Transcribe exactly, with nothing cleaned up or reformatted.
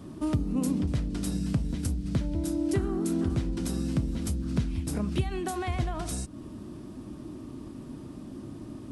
Rompiéndome los